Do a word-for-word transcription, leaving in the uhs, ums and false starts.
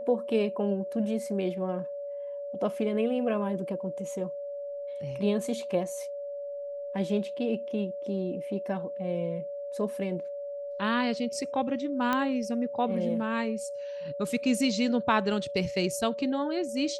porque, como tu disse mesmo, a, a tua filha nem lembra mais do que aconteceu. É. Criança esquece. A gente que, que, que fica é, sofrendo. Ai, a gente se cobra demais, eu me cobro é. demais. Eu fico exigindo um padrão de perfeição que não existe.